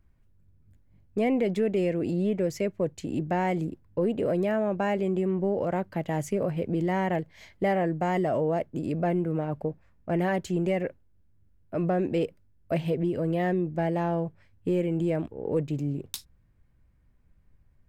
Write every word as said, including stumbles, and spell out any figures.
Nyande joderu e yido sei potti e baali o yiɗi o nyama baali ndin bo o rakkata sei o heɓi laral laral bala o waɗɗi e ɓandu mako o naati nder bamɓe o heɓi o nyami balawo yeri ndiyam o dilli.